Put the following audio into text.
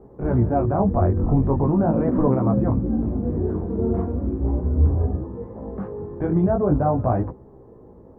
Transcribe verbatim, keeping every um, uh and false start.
Realizar downpipe junto con una reprogramación. Terminado el downpipe,